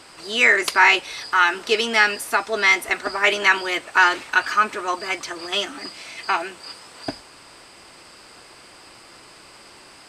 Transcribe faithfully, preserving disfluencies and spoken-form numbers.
years by um, giving them supplements and providing them with a, a comfortable bed to lay on. Um,